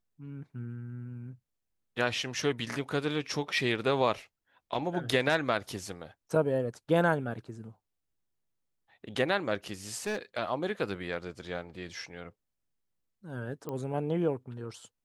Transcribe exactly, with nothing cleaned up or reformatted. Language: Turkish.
Hı hı. Ya şimdi şöyle bildiğim kadarıyla çok şehirde var. Ama bu Evet. genel merkezi mi? Tabii evet. Genel merkezi bu. E, Genel merkezi ise e, Amerika'da bir yerdedir yani diye düşünüyorum. Evet. O zaman New York mu diyorsun?